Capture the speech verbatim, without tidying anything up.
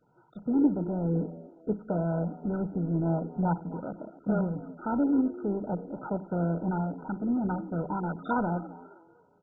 at the end of the day, it's the Ulysses unit, you have to deal with it. So mm-hmm. how do we create a, a culture in our company and also on our product